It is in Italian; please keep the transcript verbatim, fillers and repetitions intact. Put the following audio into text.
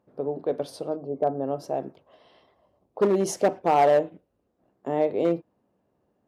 Poi comunque i personaggi cambiano sempre. Quello di scappare. Eh,